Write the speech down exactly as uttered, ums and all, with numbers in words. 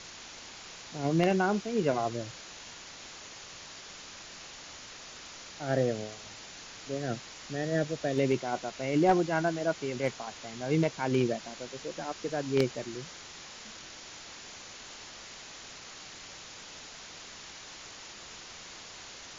अ, मेरा नाम सही जवाब है। अरे वाह! देखा, मैंने आपको पहले भी कहा था, पहेलियाँ बुझाना मेरा फ़ेवरेट पास टाइम है। अभी मैं खाली ही बैठा था, तो सोचा आपके साथ ये कर लूँ।